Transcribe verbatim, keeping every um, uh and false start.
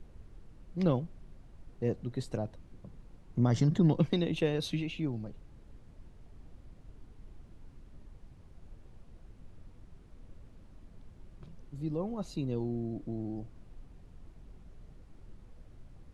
Não. É, do que se trata? Imagino que o nome, né, já é sugestivo, mas. Vilão, assim, né? O, o...